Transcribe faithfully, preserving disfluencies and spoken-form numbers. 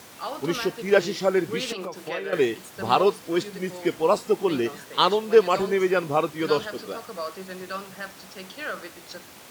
উনিশশো তিরাশি সালের বিশ্বকাপ ফাইনালে ভারত ওয়েস্ট ইন্ডিজকে পরাস্ত করলে আনন্দে মাঠে নেমে যান ভারতীয় দর্শকরা।